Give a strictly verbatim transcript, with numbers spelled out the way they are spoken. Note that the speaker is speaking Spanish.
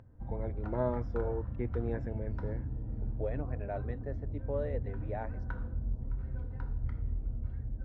con alguien más o qué tenías en mente? Bueno, generalmente este tipo de, de viajes